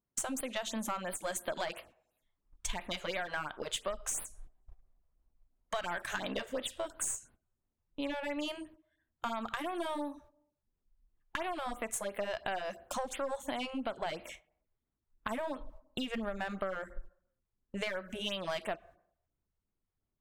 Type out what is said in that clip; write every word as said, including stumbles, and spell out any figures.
some suggestions on this list that, like, technically are not witch books, but are kind of witch books. You know what I mean? Um, I don't know, I don't know if it's, like, a, a cultural thing, but, like, I don't even remember there being, like, a